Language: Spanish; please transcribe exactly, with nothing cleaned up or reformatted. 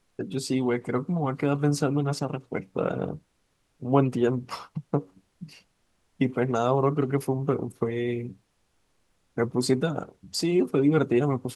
Yo sí, güey, creo que me voy a quedar pensando en esa respuesta un buen tiempo. Y pues nada, bro, creo que fue un, pe- fue, me pusiste, a- sí, fue divertido, me puse